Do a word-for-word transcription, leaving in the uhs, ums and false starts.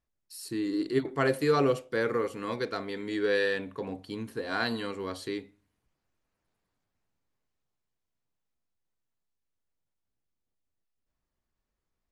Sí, y parecido a los perros, ¿no? Que también viven como quince años o así.